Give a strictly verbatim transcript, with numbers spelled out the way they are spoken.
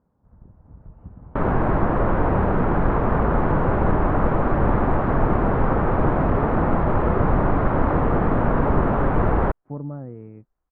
Forma de